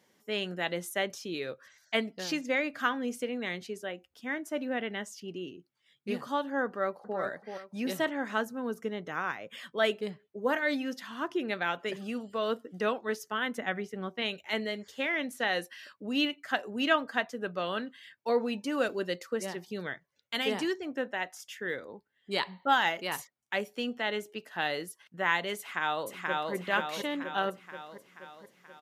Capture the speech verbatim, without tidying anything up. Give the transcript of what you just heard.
thing that is said to you. And yeah. she's very calmly sitting there and she's like, Karen said you had an S T D. You yeah. called her a broke whore. Broke whore. You yeah. said her husband was going to die. Like, yeah. what are you talking about that you both don't respond to every single thing? And then Karen says, we cut, we don't cut to the bone, or we do it with a twist yeah. of humor. And yeah. I do think that that's true. Yeah. But yeah. I think that is because that is how, how the production how, of how, how, how,